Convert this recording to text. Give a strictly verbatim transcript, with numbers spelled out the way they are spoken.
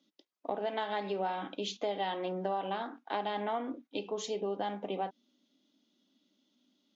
Ordenagailua ixtera nindoala, hara non ikusi dudan pribatutasun.